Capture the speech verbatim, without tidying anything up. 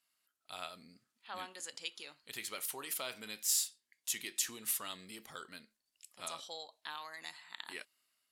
Um, How long it, does it take you? It takes about forty-five minutes to get to and from the apartment. That's uh, a whole hour and a half. Yeah.